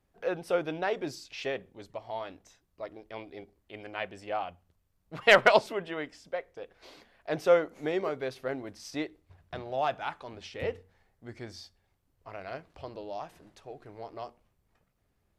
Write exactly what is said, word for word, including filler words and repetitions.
And so the neighbour's shed was behind, like in, in, in the neighbour's yard. Where else would you expect it? And so me and my best friend would sit and lie back on the shed because, I don't know, ponder life and talk and whatnot.